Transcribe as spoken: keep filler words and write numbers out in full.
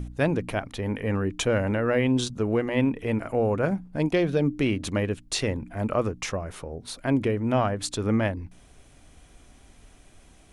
Then the captain, in return, arranged the women in order, and gave them beads made of tin and other trifles, and gave knives to the men.